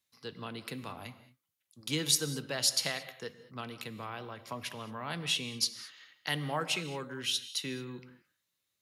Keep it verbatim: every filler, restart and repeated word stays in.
that money can buy, gives them the best tech that money can buy, like functional M R I machines, and marching orders to